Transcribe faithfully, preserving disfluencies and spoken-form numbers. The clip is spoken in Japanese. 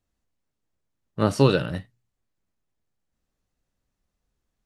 まあそうじゃない？